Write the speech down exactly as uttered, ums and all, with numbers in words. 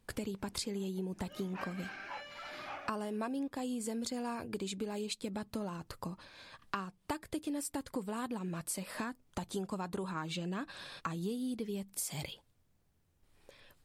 který patřil jejímu tatínkovi. Ale maminka jí zemřela, když byla ještě batolátko. A tak teď na statku vládla Macecha, tatínkova druhá žena, a její dvě dcery.